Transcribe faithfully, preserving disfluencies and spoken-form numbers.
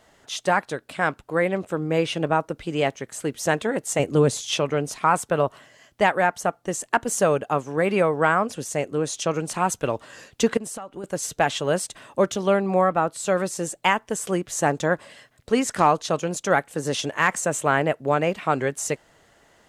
Doctor Kemp, great information about the Pediatric Sleep Center at Saint Louis Children's Hospital. That wraps up this episode of Radio Rounds with Saint Louis Children's Hospital. To consult with a specialist or to learn more about services at the Sleep Center, please call Children's Direct Physician Access Line at one eight hundred six